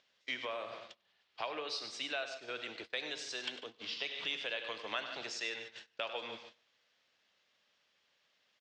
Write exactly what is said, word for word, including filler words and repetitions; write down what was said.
über Paulus und Silas gehört, die im Gefängnis sind, und die Steckbriefe der Konfirmanden gesehen. Darum